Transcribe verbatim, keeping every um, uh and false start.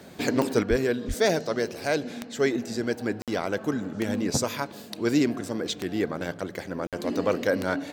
النقطة الباهية اللي فيها بطبيعة الحال شوية التزامات مادية على كل مهني الصحة، وهذه يمكن فما إشكالية معناها قال لك احنا معناها تعتبر كأنها